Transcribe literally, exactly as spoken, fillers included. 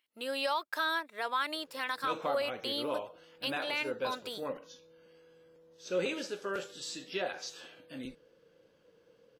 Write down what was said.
New York खां रवानी थियण खां पोइ team England पहुती. So he was the first to suggest, and he